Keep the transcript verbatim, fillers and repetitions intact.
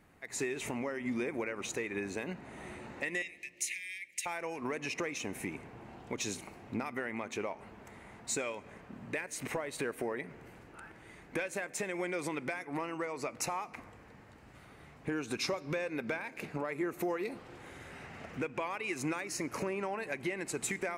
is from where you live, whatever state it is in, and then the tag title registration fee, which is not very much at all. So that's the price there for you. Does have tinted windows on the back, running rails up top. Here's the truck bed in the back right here for you. The body is nice and clean on it. Again, it's a two thousand